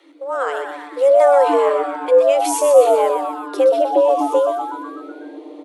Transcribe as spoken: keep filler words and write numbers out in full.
Why, you know him, and you've seen him. Can he be a thief?